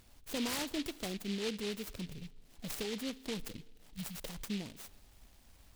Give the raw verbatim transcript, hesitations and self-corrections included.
For miles went to France in Lord George's company, a soldier of fortune, as his captain was.